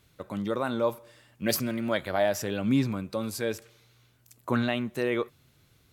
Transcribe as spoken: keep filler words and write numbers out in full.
Pero con Jordan Love no es sinónimo de que vaya a ser lo mismo. Entonces, con la, inter-